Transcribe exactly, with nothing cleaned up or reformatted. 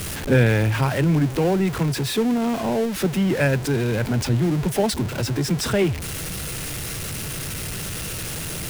øh, har alle mulige dårlige konnotationer, og fordi at, øh, at man tager julen på forskud. Altså det er sådan tre